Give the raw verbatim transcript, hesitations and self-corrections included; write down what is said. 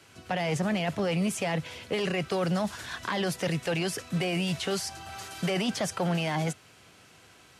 para de esa manera poder iniciar el retorno a los territorios de dichos, de dichas comunidades.